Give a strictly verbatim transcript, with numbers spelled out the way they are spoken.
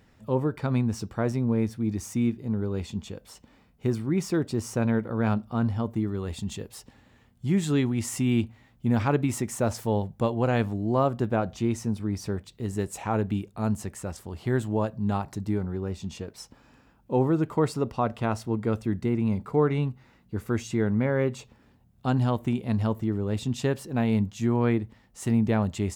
Overcoming the surprising ways we deceive in relationships. His research is centered around unhealthy relationships. Usually we see, you know, how to be successful, but what I've loved about Jason's research is it's how to be unsuccessful. Here's what not to do in relationships. Over the course of the podcast, we'll go through dating and courting, your first year in marriage, unhealthy and healthy relationships, and I enjoyed sitting down with Jason